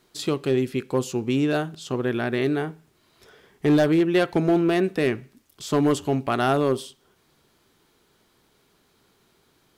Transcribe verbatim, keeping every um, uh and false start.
que edificó su vida sobre la arena. En la Biblia comúnmente somos comparados